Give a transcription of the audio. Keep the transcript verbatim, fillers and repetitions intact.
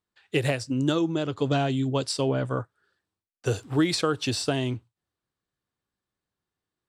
It has no medical value whatsoever. The research is saying